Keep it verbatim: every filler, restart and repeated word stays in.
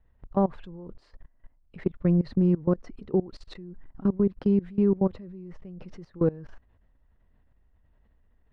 afterwards. If it brings me what it ought to, I will give you whatever you think it is worth.